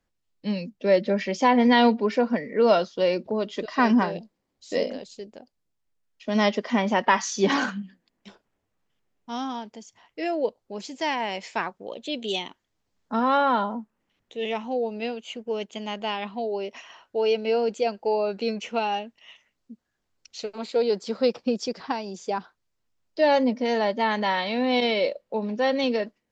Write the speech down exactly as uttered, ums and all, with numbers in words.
嗯，对，就是夏天家又不是很热，所以过去对对看看，对，是对，的，是的。顺带去看一下大西洋。啊，但是因为我我是在法国这边，啊，对，然后我没有去过加拿大，然后我也我也没有见过冰川，什么时候有机会可以去看一下？对啊，你可以来加拿大，因为我们在那个